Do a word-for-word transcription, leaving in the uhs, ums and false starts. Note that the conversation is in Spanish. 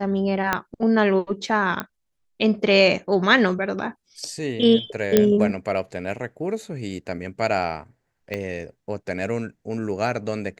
también era una lucha entre humanos, ¿verdad? Sí, Y, entre, y bueno, para obtener recursos y también para eh, obtener un, un lugar donde